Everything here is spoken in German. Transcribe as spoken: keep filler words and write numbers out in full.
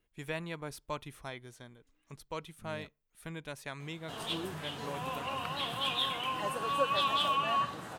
wir werden ja bei Spotify gesendet. Und Spotify ja. findet das ja mega cool, wenn Leute dann...